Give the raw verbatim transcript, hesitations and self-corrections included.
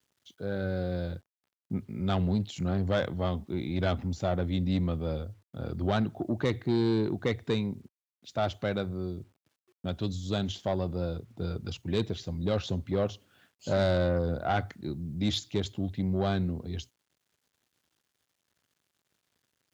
uh, não muitos, não é? Vai, vai, irá começar a vindima da, uh, do ano. O que é que, o que é que tem, está à espera de... Não é? Todos os anos se fala da, da, das colheitas, são melhores, são piores. Uh, há, diz-se que este último ano, este